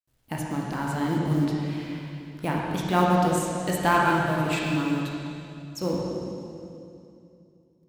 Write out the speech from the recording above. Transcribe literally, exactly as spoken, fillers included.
erstmal da sein. Und ja, ich glaube, dass es daran häufig schon mangelt. So.